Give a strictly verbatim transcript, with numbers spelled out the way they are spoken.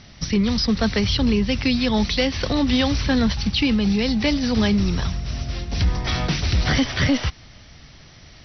Les enseignants sont impatients de les accueillir en classe. Ambiance à l'Institut Emmanuel d'Elzon à Nîmes. Très stressé.